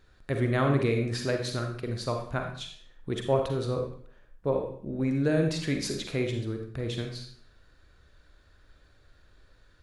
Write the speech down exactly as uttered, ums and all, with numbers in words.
Every now and again the sledge sank in a soft patch, which brought us up, but we learned to treat such occasions with patience.